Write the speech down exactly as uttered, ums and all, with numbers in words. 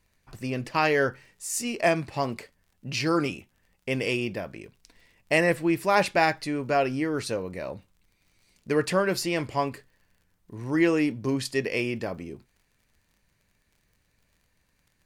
the entire C M Punk journey in A E W. And if we flash back to about a year or so ago, the return of C M Punk really boosted A E W.